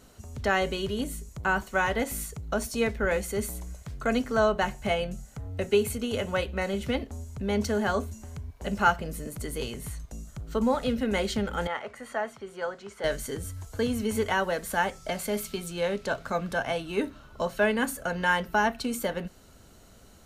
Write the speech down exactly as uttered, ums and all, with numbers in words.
diabetes, arthritis, osteoporosis, chronic lower back pain, obesity and weight management, mental health, and Parkinson's disease. For more information on our exercise physiology services, please visit our website s s physio dot com dot a u or phone us on nine five two seven